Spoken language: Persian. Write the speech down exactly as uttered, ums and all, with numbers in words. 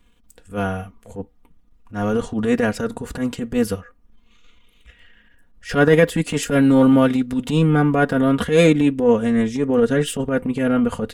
و خب نود خورده درصد گفتن که بذار. شاید اگر توی کشور نرمالی بودیم من بعد الان خیلی با انرژی بالاترش صحبت میکردم، به خاطر